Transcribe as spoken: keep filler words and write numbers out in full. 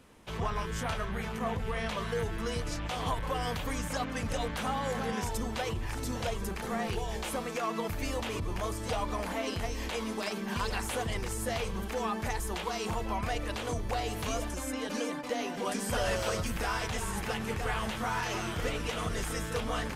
While I'm trying to reprogram a little glitch, hope I don't freeze up and go cold. And it's too late, too late to pray. Some of y'all gon' feel me, but most of y'all gon' hate. Anyway, I got something to say before I pass away. Hope I make a new way for us to see a new day. One love for you die, this is black and brown pride. Banging on the system one